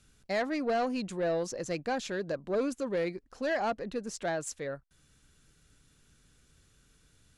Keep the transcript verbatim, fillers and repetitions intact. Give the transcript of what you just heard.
Every well he drills is a gusher that blows the rig clear up into the stratosphere.